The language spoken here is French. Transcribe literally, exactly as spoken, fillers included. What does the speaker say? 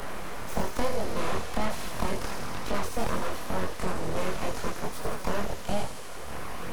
Certaines ne peuvent pas être classées dans le fond comme même être confortables et